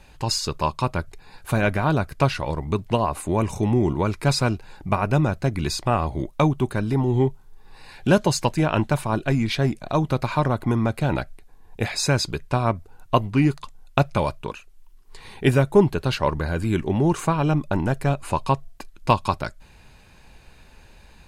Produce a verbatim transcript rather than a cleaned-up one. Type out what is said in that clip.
يمتص طاقتك فيجعلك تشعر بالضعف والخمول والكسل بعدما تجلس معه أو تكلمه، لا تستطيع أن تفعل أي شيء أو تتحرك من مكانك. إحساس بالتعب، الضيق، التوتر. إذا كنت تشعر بهذه الأمور فاعلم أنك فقدت طاقتك.